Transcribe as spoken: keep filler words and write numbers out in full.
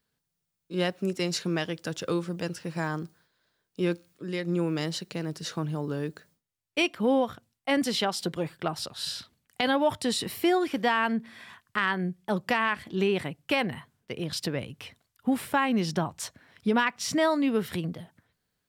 Je hebt niet eens gemerkt dat je over bent gegaan. Je leert nieuwe mensen kennen. Het is gewoon heel leuk. Ik hoor enthousiaste brugklassers. En er wordt dus veel gedaan aan elkaar leren kennen de eerste week. Hoe fijn is dat? Je maakt snel nieuwe vrienden.